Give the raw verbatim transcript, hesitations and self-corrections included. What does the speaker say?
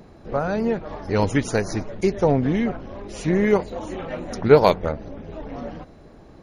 Et ensuite, ça s'est étendu sur l'Europe.